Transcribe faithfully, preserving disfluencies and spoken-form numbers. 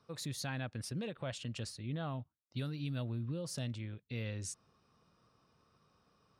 Folks who sign up and submit a question, just so you know, the only email we will send you is